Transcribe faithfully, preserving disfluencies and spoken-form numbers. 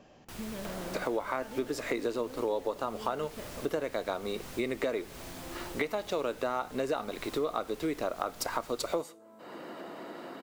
ሕወሓት ብብዝሒ ዘዘውትርዎ ቦታ ምዃኑ ብተደጋጋሚ ይንገር እዩ ጌታቸው ረዳ ነዚ ኣመልኪቱ ኣብ ትዊተር ኣብ ጽሓፎ ጽሑፍ